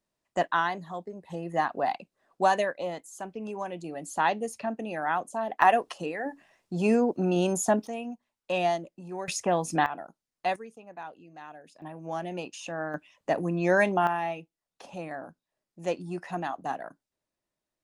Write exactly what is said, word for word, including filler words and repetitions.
that I'm helping pave that way. Whether it's something you want to do inside this company or outside, I don't care. You mean something and your skills matter. Everything about you matters. And I want to make sure that when you're in my care, that you come out better.